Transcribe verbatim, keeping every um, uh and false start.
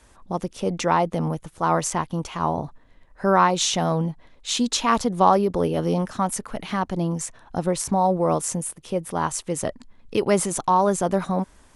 while the kid dried them with the flour-sacking towel. Her eyes shone. She chatted volubly of the inconsequent happenings of her small world since the kid's last visit. It was as all his other home